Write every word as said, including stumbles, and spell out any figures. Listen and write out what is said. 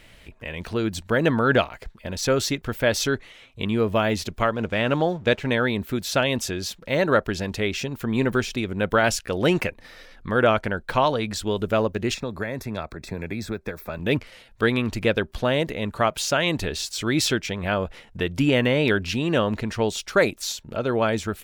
and includes Brenda Murdoch, an associate professor in U of I's Department of Animal, Veterinary, and Food Sciences, and representation from University of Nebraska-Lincoln. Murdoch and her colleagues will develop additional granting opportunities with their funding, bringing together plant and crop scientists researching how the D N A or genome controls traits, otherwise referred